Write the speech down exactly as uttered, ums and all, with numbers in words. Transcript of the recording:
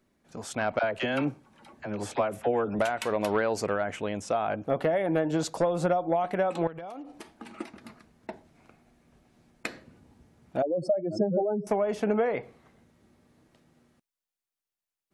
It'll snap back in, and it'll slide forward and backward on the rails that are actually inside. Okay, and then just close it up, lock it up, and we're done. That looks like a simple installation to me.